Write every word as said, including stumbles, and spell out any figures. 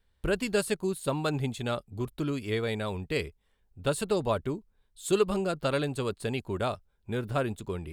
ప్రతి దశకు సంబంధించిన గుర్తులు ఏవైనా ఉంటే, దశతోబాటు సులభంగా తరలించవచ్చని కూడా నిర్ధారించుకోండి.